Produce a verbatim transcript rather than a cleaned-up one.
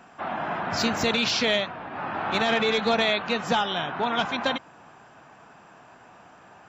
Si inserisce in area di rigore Ghezzal, buona la finta di